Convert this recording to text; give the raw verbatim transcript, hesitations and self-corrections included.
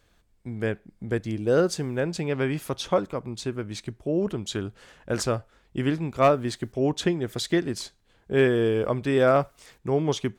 hvad, hvad de er lavet til, men en anden ting er, hvad vi fortolker dem til, hvad vi skal bruge dem til. Altså, i hvilken grad vi skal bruge tingene forskelligt. Øh, om det er, nogen måske